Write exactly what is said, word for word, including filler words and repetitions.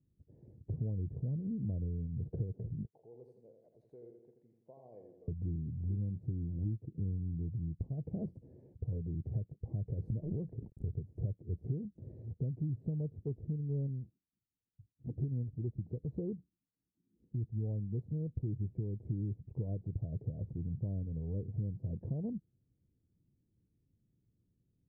twenty twenty. My name is Kirk. We're listening to episode fifty-five of the G N C Week in Review podcast, part of the Tech Podcast Network. If it's tech, it's here. Thank you so much for tuning in, tuning in for this week's episode. If you are a listener, please be sure to subscribe to the podcast. We can find on the right-hand side column